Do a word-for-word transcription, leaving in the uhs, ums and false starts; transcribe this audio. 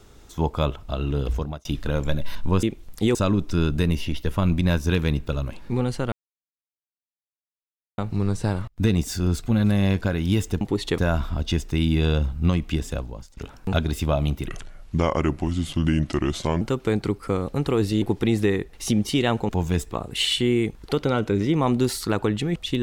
vocal al formației craiovene. Vă Eu salut, Denis și Ștefan, bine ați revenit pe la noi. Bună seara. Bună seara. Denis, spune-ne care este povestea acestei noi piese a voastră, Agresiva amintirilor. Da, are o poveste destul de interesantă. Pentru că într-o zi, cuprins de simțire, am compus povestea și tot în altă zi m-am dus la colegii mei și